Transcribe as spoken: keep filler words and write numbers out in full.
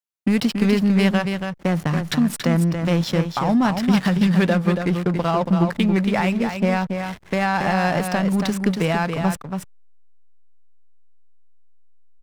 nötig gewesen wäre, wer sagt uns denn, welche Baumaterialien wir da wirklich für brauchen? Wo kriegen wir die eigentlich her? Wer äh, ist da ein gutes Gewerk? Was, was